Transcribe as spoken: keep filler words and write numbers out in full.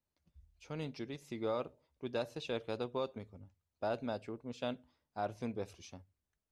چون اینجوری سیگار رو دست شرکتا باد میکنن بعد مجبور میشن ارزون بفروشن